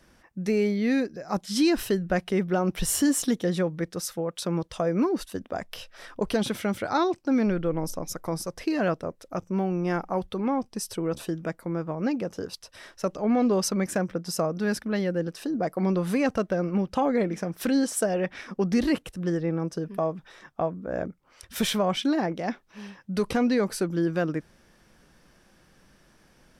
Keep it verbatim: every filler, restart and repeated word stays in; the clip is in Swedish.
det är ju, att ge feedback är ibland precis lika jobbigt och svårt som att ta emot feedback. Och kanske framförallt när vi nu då någonstans har konstaterat att, att många automatiskt tror att feedback kommer vara negativt. Så att om man då, som exemplet du sa, du jag skulle vilja ge dig lite feedback, om man då vet att en mottagare liksom fryser och direkt blir i någon typ av, av eh, försvarsläge, mm. då kan det ju också bli väldigt